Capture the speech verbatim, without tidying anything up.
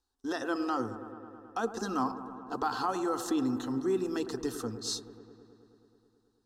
Let them know. Opening up about how you are feeling can really make a difference.